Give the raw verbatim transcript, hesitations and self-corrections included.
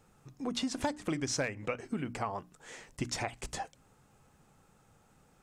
which is effectively the same, but Hulu can't detect